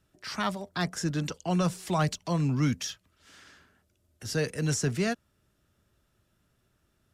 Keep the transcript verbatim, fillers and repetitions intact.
travel accident on a flight en route. So in a severe